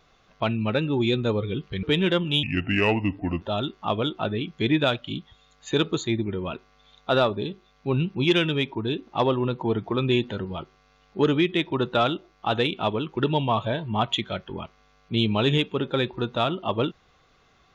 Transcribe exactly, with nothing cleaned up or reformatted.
பன்மடங்கு உயர்ந்தவர்கள். பெண் பெண்ணிடம் நீ எதையாவது கொடுத்தால் அவள் அதை பெரிதாக்கி சிறப்பு செய்து விடுவாள். அதாவது உன் உயிரணுவை கொடு, அவள் உனக்கு ஒரு குழந்தையை தருவாள். ஒரு வீட்டை கொடுத்தால் அதை அவள் குடும்பமாக மாற்றி காட்டுவாள். நீ மளிகை பொருட்களை கொடுத்தால் அவள்